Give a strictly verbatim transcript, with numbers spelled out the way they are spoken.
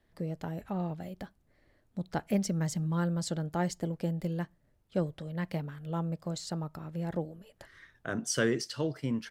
tai aaveita, mutta ensimmäisen maailmansodan taistelukentillä joutui näkemään lammikoissa makaavia ruumiita. Um, so it's Tolkien